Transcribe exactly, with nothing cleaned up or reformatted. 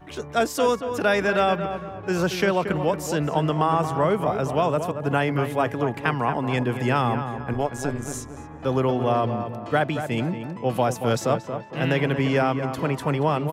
I saw today that um, there's a Sherlock and Watson on the Mars rover as well. That's what the name of, like a little camera on the end of the arm, and Watson's the little um, grabby thing, or vice versa. And they're going to be um, in twenty twenty-one.